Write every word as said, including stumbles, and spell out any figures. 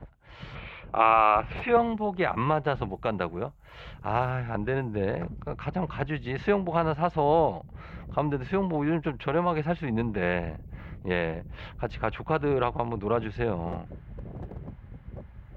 아, 수영복이 안 맞아서 못 간다고요? 아, 안 되는데. 가장 가주지. 수영복 하나 사서 가면 되는데, 수영복 요즘 좀 저렴하게 살 수 있는데, 예. 같이 가, 조카들하고 한번 놀아주세요.